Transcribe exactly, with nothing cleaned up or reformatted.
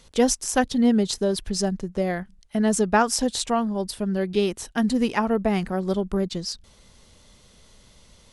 just such an image those presented there, and as about such strongholds from their gates unto the outer bank are little bridges.